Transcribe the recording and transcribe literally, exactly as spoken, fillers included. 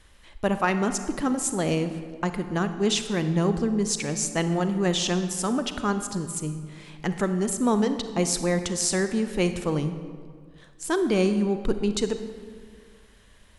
But if I must become a slave, I could not wish for a nobler mistress than one who has shown so much constancy, and from this moment I swear to serve you faithfully. Some day you will put me to the